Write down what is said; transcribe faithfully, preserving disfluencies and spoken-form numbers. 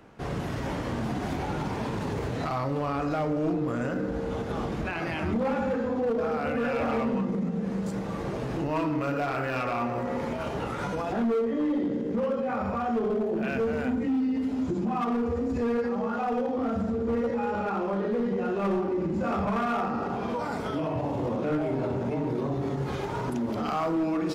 àwọn aláwo mọ̀ láàrin ara wọn wọ́n mọ̀ láàrin ara wọn ẹlòmí ló ní àbálò òun bí ṣùgbọ́n àwọn tí ṣe àwọn aláwo máa ti pé ara àwọn ilé ìyàláwo ní ìsáàbá àwọn